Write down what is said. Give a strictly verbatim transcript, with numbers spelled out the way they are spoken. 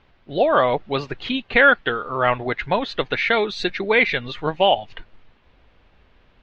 Laura was the key character around which most of the show's situations revolved.